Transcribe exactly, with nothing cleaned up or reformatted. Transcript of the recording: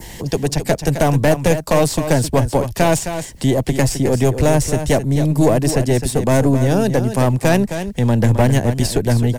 untuk bercakap tentang Better Call Sukan, sebuah podcast di aplikasi Audio Plus. Setiap minggu ada saja episod barunya, dan difahamkan memang dah banyak episod dah